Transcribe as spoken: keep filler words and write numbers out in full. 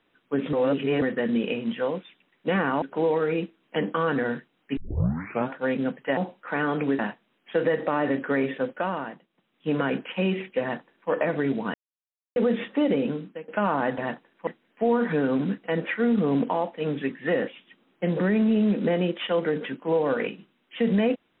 was lower than the angels. Now glory and honor be suffering of death, crowned with death, so that by the grace of God he might taste death for everyone. It was fitting that God, for whom and through whom all things exist, in bringing many children to glory, should make